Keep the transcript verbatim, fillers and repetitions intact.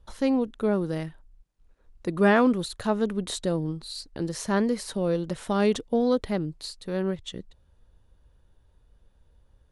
Nothing would grow there. The ground was covered with stones, and the sandy soil defied all attempts to enrich it.